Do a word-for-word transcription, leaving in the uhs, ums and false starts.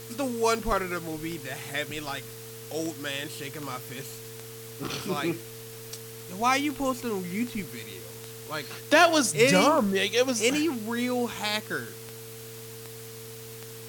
The one part of the movie that had me like old man shaking my fist. It's like, why are you posting YouTube videos? Like that was any, dumb. Like, it was any real hacker